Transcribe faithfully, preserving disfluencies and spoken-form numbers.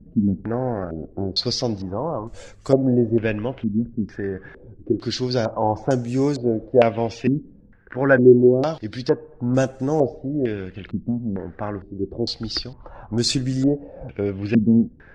qui maintenant ont soixante-dix ans, hein, comme les événements, peut dire que c'est quelque chose en symbiose qui a avancé pour la mémoire. Et peut-être maintenant aussi, euh, quelque part, on parle aussi de transmission. Monsieur L'Huillier, euh, vous êtes donc